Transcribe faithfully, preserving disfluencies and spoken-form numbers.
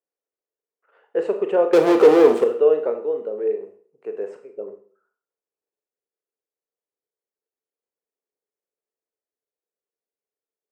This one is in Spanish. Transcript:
Eso he escuchado que es muy común, sobre todo en Cancún también, que te sacan.